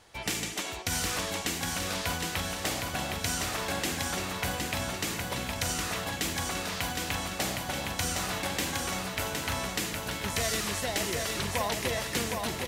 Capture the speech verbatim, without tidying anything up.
Miséria, miséria, em qualquer canto.